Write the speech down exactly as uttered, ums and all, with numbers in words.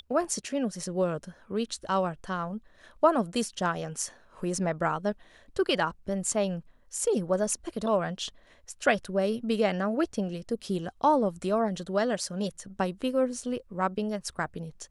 When Citrinus's word reached our town, one of these giants, who is my brother, took it up and saying, "See what a specked orange," straightway began unwittingly to kill all of the orange dwellers on it by vigorously rubbing and scraping it.